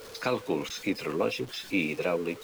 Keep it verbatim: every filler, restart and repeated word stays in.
càlculs hidrològics i hidràulics,